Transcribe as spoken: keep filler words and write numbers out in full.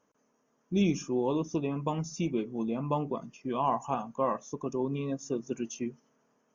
隶属俄罗斯联邦西北部联邦管区阿尔汉格尔斯克州涅涅茨自治区。